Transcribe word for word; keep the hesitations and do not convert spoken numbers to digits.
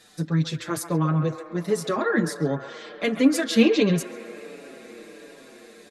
a breach of trust go on with with his daughter in school, and things are changing. And